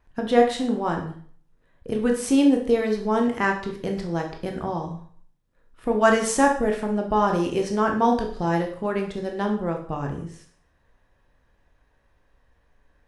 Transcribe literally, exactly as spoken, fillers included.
Objection one. It would seem that there is one active intellect in all. For what is separate from the body is not multiplied according to the number of bodies.